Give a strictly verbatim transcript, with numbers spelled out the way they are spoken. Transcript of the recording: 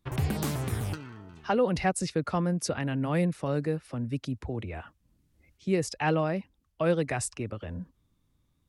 Hallo und herzlich willkommen zu einer neuen Folge von Wikipedia. Hier ist Aloy, eure Gastgeberin.